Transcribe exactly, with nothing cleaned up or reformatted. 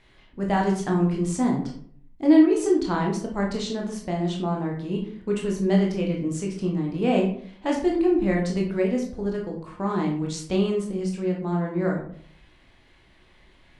without its own consent. And in recent times, the partition of the Spanish monarchy, which was meditated in sixteen ninety-eight, has been compared to the greatest political crime which stains the history of modern Europe.